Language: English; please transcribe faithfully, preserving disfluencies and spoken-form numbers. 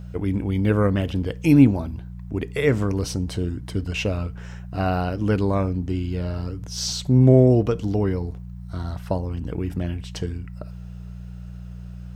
We we never imagined that anyone would ever listen to, to the show, uh, let alone the uh, small but loyal uh, following that we've managed to uh,